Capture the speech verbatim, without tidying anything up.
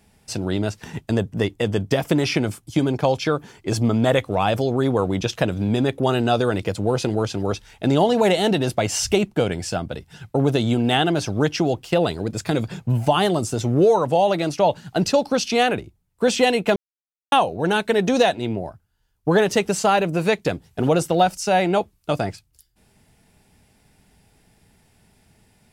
and Remus, and the, the the definition of human culture is mimetic rivalry, where we just kind of mimic one another, and it gets worse and worse and worse. And the only way to end it is by scapegoating somebody, or with a unanimous ritual killing, or with this kind of violence, this war of all against all, until Christianity. Christianity comes, no, we're not going to do that anymore. We're going to take the side of the victim. And what does the left say? Nope, no thanks.